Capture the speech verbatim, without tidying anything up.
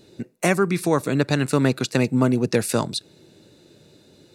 than ever before for independent filmmakers to make money with their films.